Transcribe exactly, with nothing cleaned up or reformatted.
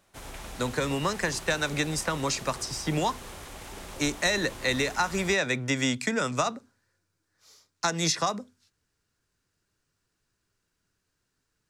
Donc à un moment, quand j'étais en Afghanistan, moi je suis parti six mois. Et elle, elle est arrivée avec des véhicules, un V A B, à Nishrab.